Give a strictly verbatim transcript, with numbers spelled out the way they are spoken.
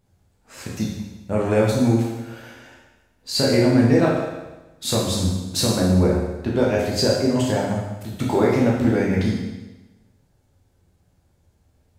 Fordi når du laver sådan en move, så ender man netop som, som, som man nu er. Det bliver reflekteret endnu stærkere. Du går ikke hen og bytter energi.